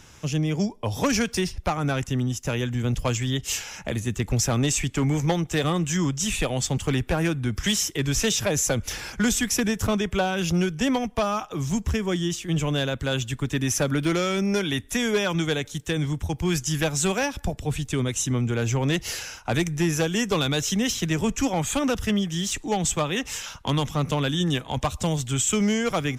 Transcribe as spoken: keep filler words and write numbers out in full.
Généraux rejetés par un arrêté ministériel du vingt-trois juillet. Elles étaient concernées suite au mouvement de terrain dû aux différences entre les périodes de pluie et de sécheresse. Le succès des trains des plages ne dément pas. Vous prévoyez une journée à la plage du côté des Sables d'Olonne. Les T E R Nouvelle-Aquitaine vous proposent divers horaires pour profiter au maximum de la journée, avec des allées dans la matinée et des retours en fin d'après-midi ou en soirée, en empruntant la ligne en partance de Saumur avec